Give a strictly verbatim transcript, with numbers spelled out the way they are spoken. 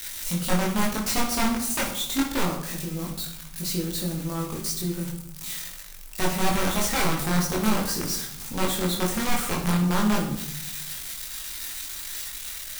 Think you would make the tots on the thatch too dark, had he not, as he returned Margaret's to her. I've heard at hotel and found the Marx's, which was with her from him by noon.